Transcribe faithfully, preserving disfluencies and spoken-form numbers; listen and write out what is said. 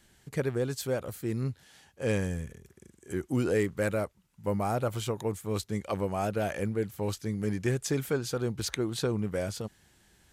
kan det være lidt svært at finde øh, øh, ud af, hvad der, hvor meget der er for sjov grundforskning, og hvor meget der er anvendt forskning. Men i det her tilfælde, så er det en beskrivelse af universet.